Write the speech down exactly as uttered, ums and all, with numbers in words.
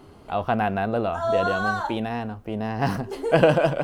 เอาขนาดนั้นแล้วเหรอเดี๋ยวเดี๋ยวมึงปีหน้าเนาะปีหน้า